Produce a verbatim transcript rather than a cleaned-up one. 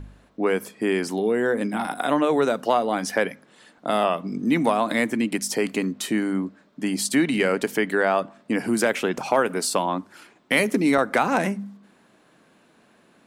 with his lawyer, and I, I don't know where that plot line is heading. Um, meanwhile, Anthony gets taken to the studio to figure out, you know, who's actually at the heart of this song. Anthony, our guy,